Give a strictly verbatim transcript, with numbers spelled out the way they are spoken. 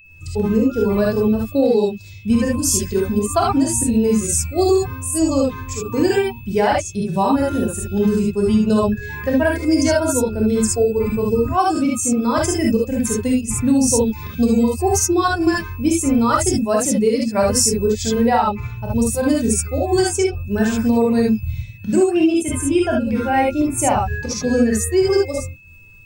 Одним кілометром навколо. Вітер в усіх трьох містах не сильний зі сходу, силою чотири, п'ять і два метри на секунду відповідно. Температурний діапазон Кам'янського і Павлограду від сімнадцяти до тридцяти із плюсом. Новомосковськ матиме вісімнадцять - двадцять дев'ять градусів вище нуля. Атмосферний тиск по області в межах норми. Другий місяць літа добігає кінця, тож коли не встигли